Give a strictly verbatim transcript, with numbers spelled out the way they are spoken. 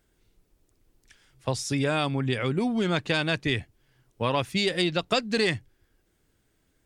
فالصيام لعلو مكانته ورفيع قدره